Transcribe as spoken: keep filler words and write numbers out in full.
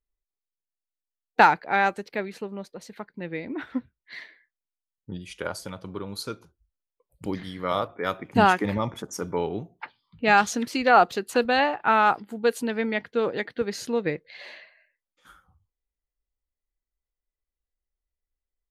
Tak a já teďka výslovnost asi fakt nevím. Vidíš, to já se na to budu muset podívat. Já ty knížky tak. nemám před sebou. Já jsem si ji dala před sebe a vůbec nevím, jak to, jak to vyslovit.